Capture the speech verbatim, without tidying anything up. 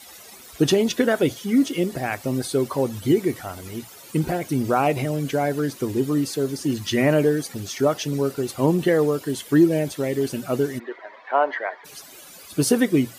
The change could have a huge impact on the so-called gig economy, impacting ride-hailing drivers, delivery services, janitors, construction workers, home care workers, freelance writers, and other independent contractors. Specifically,